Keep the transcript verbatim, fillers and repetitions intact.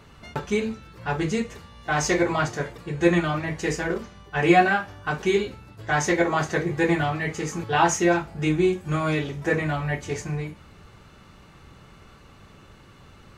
Akhil, Abhijit, Rajasekhar master ఇద్దరిని nominate చేశాడు. Haryana, Akhil, Rajasekhar master ఇద్దరిని నామినేట్ చేసింది. లాస్యా, దివి, నోయల్ ఇద్దరిని నామినేట్ చేసింది.